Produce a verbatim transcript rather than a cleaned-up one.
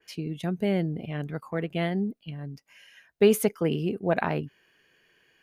to jump in and record again. And basically, what I